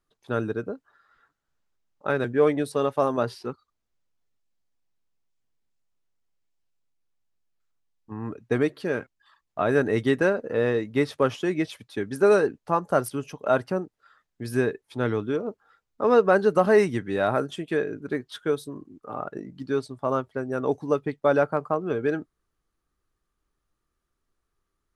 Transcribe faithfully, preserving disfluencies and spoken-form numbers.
finallere de. Aynen bir on gün sonra falan başlayacak. Hmm, demek ki aynen Ege'de e, geç başlıyor, geç bitiyor. Bizde de tam tersi böyle çok erken vize final oluyor. Ama bence daha iyi gibi ya. Hani çünkü direkt çıkıyorsun, aa, gidiyorsun falan filan. Yani okulla pek bir alakan kalmıyor. Benim